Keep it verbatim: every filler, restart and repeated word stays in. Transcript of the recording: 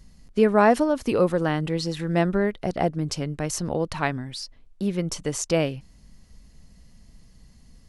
The arrival of the overlanders is remembered at Edmonton by some old-timers, even to this day.